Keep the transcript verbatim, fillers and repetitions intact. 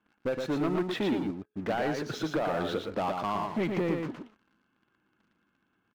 That's the number two, guys cigars dot com. Hey, Dave.